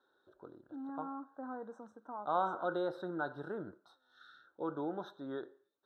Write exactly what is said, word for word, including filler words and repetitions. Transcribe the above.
På livet. Ja, ja, det har ju det som citat. Ja, också. Och det är så himla grymt. Och då måste ju